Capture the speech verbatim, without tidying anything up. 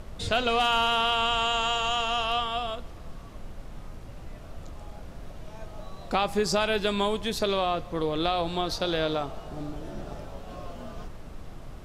सलवात काफी सारे जमा ऊंची सलवात पढ़ो। अल्लाहुम्मा सल्ली अला